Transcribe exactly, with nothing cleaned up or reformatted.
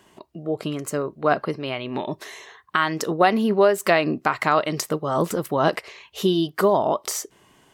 walking into work with me anymore. And when he was going back out into the world of work, he got